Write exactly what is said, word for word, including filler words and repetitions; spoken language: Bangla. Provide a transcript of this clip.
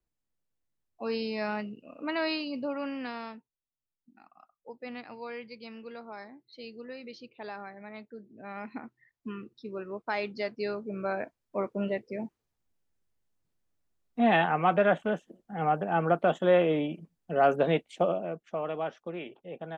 ওই আহ, মানে ওই ধরুন ওপেন ওয়ার্ল্ড যে গেমগুলো হয় সেইগুলোই বেশি খেলা হয়, মানে একটু আহ, হুম, কি বলবো, ফাইট জাতীয় কিংবা ওরকম জাতীয়। হ্যাঁ, আমাদের আসলে আমাদের আমরা তো আসলে এই রাজধানী শ- শহরে বাস করি। এখানে